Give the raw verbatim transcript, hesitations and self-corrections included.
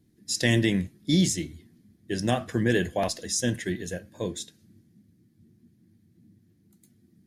Standing "easy" is not permitted whilst a sentry is at post.